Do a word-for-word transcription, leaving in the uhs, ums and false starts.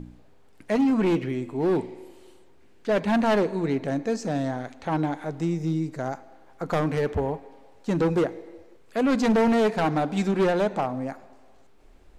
အဲ့ဒီဥပဒေတွေကိုပြဋ္ဌာန်းထားတဲ့ဥပဒေတိုင်းသက်ဆိုင်ရာဌာနအသီးသီးကအကောင့်ထဲပေါ်ကျင့်သုံးပြအဲ့လိုကျင့်သုံးတဲ့အခါမှာပြည်သူတွေကလည်းပါဝင်ရ